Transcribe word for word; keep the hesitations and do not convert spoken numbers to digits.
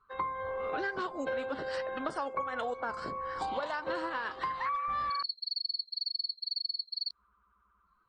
Wala nga akong klip. Mas ako kumain ng utak. Wala nga.